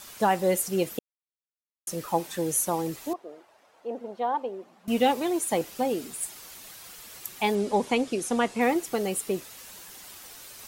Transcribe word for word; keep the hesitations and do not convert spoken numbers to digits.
diversity of things and culture is so important. In Punjabi, you don't really say please and or thank you. So my parents, when they speak